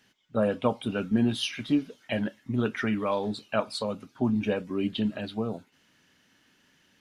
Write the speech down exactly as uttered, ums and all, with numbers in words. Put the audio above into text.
They adopted administrative and military roles outside the Punjab region as well.